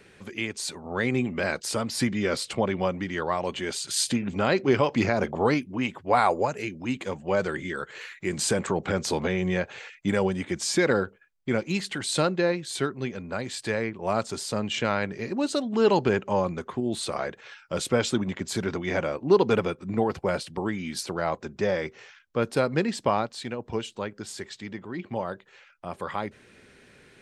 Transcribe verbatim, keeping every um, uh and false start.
It's raining Mets. I'm C B S twenty-one meteorologist Steve Knight. We hope you had a great week. Wow, what a week of weather here in central Pennsylvania. You know, when you consider, you know, Easter Sunday, certainly a nice day, lots of sunshine. It was a little bit on the cool side, especially when you consider that we had a little bit of a northwest breeze throughout the day. But uh, many spots, you know, pushed like the sixty degree mark uh, for high